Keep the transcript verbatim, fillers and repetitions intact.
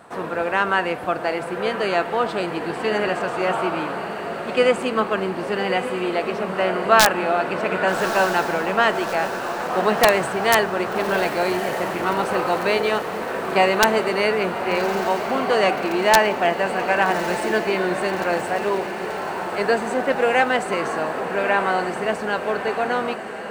Es un programa de fortalecimiento y apoyo a instituciones de la sociedad civil. ¿Y qué decimos con instituciones de la civil? Aquellas que están en un barrio, aquellas que están cerca de una problemática, como esta vecinal, por ejemplo, en la que hoy este, firmamos el convenio, que además de tener este, un conjunto de actividades para estar cercanas a los vecinos, tienen un centro de salud. Entonces este programa es eso, un programa donde se le hace un aporte económico